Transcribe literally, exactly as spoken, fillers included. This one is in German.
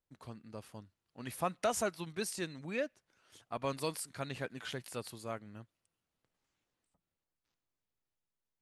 konnten davon. Und ich fand das halt so ein bisschen weird, aber ansonsten kann ich halt nichts Schlechtes dazu sagen, ne?